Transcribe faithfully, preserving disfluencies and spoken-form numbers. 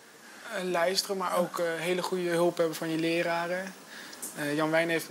Uh, luisteren, maar ook uh, hele goede hulp hebben van je leraren. Uh, Jan Wijn heeft